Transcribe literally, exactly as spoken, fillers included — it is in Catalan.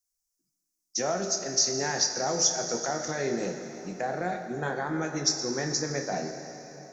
George ensenyà a Strauss a tocar el clarinet, guitarra i una gamma d'instruments de metall.